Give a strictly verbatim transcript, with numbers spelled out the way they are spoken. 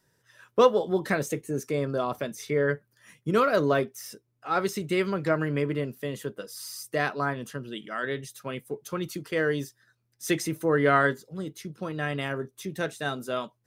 But we'll, we'll kind of stick to this game, the offense here. You know what I liked? Obviously, David Montgomery maybe didn't finish with the stat line in terms of the yardage. twenty-four, twenty-two carries, sixty-four yards, only a two point nine average, two touchdowns though.